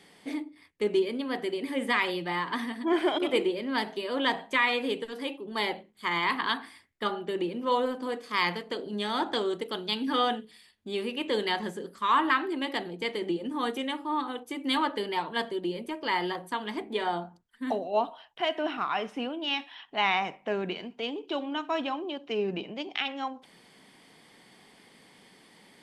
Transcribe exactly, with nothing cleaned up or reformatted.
Từ điển nhưng mà từ điển hơi dày bà ạ. Cái từ điển mà kiểu lật chay thì tôi thấy cũng mệt, thà hả cầm từ điển vô thôi, thà tôi tự nhớ từ tôi còn nhanh hơn. Nhiều khi cái từ nào thật sự khó lắm thì mới cần phải tra từ điển thôi, chứ nếu khó, chứ nếu mà từ nào cũng là từ điển chắc là lật xong là hết giờ. Ủa, thế tôi hỏi xíu nha, là từ điển tiếng Trung nó có giống như từ điển tiếng Anh không?